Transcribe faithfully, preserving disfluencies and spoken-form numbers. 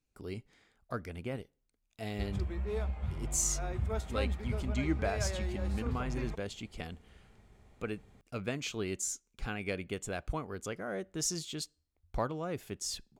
are going to get it. And it's like you can do your best, you can minimize it as best you can, but it eventually it's kind of got to get to that point where it's like, all right, this is just part of life. It's